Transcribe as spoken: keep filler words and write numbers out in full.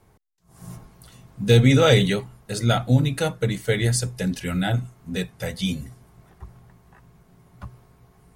Debido a ello, es la única periferia septentrional de Tallin.